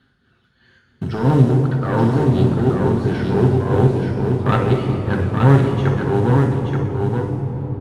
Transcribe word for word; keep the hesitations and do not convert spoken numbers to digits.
John looked out the window of the shop, out the shop, hurried and hurried over, over.